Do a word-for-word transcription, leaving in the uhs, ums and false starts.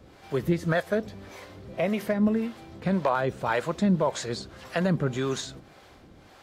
With this method, any family can buy five or ten boxes and then produce